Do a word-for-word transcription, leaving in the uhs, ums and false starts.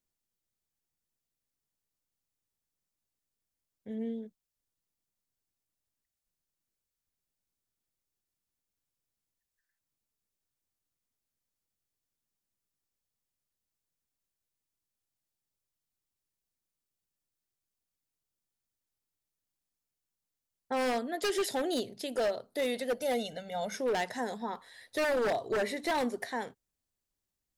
嗯。哦，那就是从你这个对于这个电影的描述来看的话，就是我我是这样子看，